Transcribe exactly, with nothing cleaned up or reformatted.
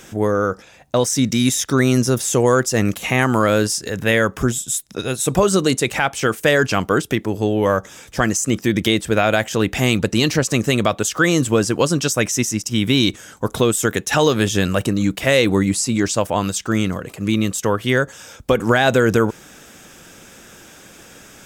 were L C D screens of sorts and cameras there pres- supposedly to capture fare jumpers, people who are trying to sneak through the gates without actually paying. But the interesting thing about the screens was it wasn't just like C C T V or closed circuit television like in the U K where you see yourself on the screen or at a convenience store here, but rather there